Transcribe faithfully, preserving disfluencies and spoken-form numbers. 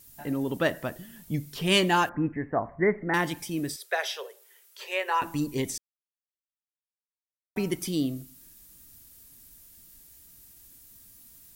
in a little bit, but you cannot beat yourself. This Magic team especially cannot beat itself. Be the team